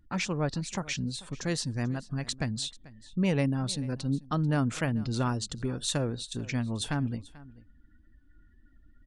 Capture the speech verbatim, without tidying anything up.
I shall write instructions for tracing them at my expense, merely announcing that an unknown friend desires to be of service to the General's family.